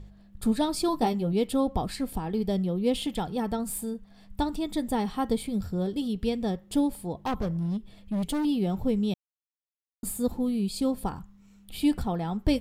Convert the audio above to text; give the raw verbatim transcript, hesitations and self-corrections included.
主张修改纽约州保释法律的纽约市长亚当斯，当天正在哈德逊河另一边的州府奥本尼与州议员会面。亚当斯呼吁修法需考量被